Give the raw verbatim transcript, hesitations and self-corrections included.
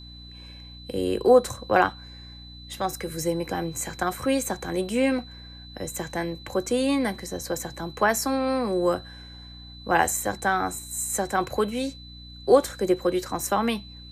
et autres, voilà. Je pense que vous aimez quand même certains fruits, certains légumes, euh, certaines protéines, que ce soit certains poissons ou euh, voilà, certains, certains produits autres que des produits transformés.